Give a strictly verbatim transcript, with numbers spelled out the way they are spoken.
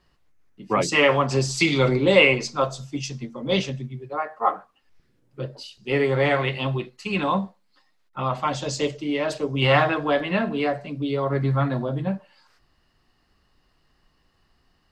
If right. you say I want a serial relay, it's not sufficient information to give you the right product. But very rarely, and with Tino, our functional safety expert, we have a webinar. We I think we already run a webinar.